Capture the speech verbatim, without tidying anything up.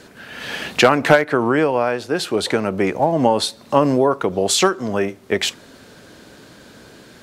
John Kiker realized this was going to be almost unworkable, certainly extreme.